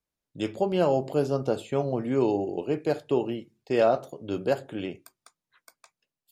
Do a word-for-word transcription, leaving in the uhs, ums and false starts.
Les premières représentations ont lieu au Repertory Theatre de Berkeley.